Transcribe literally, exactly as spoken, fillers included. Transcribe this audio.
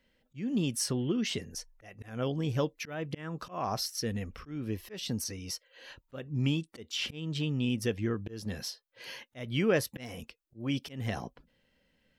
You need solutions that not only help drive down costs and improve efficiencies, but meet the changing needs of your business. At U S Bank, we can help.